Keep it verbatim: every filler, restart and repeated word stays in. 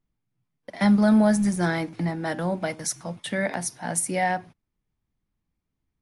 The emblem was designed in a medal by the sculptor Aspasia Pavlidis.